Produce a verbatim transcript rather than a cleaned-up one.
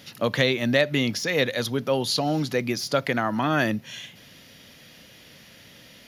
Okay. And that being said, as with those songs that get stuck in our mind,